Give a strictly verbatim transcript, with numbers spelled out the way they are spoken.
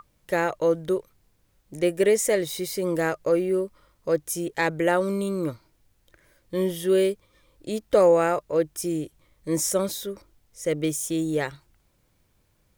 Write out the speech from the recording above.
ka odo degree celsius ngga oyo oti ablauningho nzue itowa oti nsansu sebesiya.